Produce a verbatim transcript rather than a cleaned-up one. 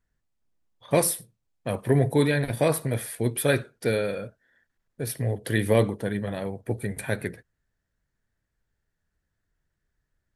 خصم أو برومو كود، يعني خصم في ويب سايت آه، اسمه تريفاجو تقريبا أو بوكينج حاجة كده.